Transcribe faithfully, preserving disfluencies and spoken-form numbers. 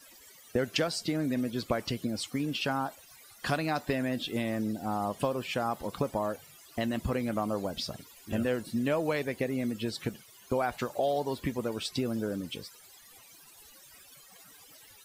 They're just stealing the images by taking a screenshot, cutting out the image in uh, Photoshop or clip art, and then putting it on their website. Yeah. And there's no way that Getty Images could go after all those people that were stealing their images.